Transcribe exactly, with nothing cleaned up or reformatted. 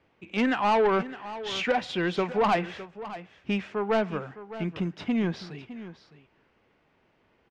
In our stressors of life, He forever and continuously